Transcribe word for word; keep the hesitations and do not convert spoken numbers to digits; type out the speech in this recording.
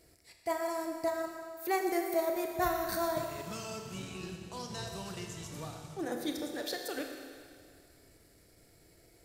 Tam tam, flemme de faire des paroles. Les mobiles, en avant les histoires. On a un filtre Snapchat sur le